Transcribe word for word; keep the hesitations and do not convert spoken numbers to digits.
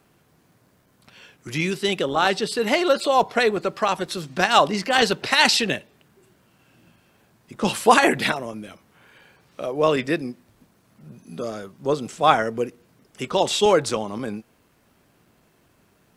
Do you think Elijah said, hey, let's all pray with the prophets of Baal? These guys are passionate. He called fire down on them. Uh, well, he didn't, uh, wasn't fire, but he called swords on them. And